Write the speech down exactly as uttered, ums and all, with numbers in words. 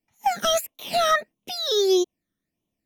This can't be.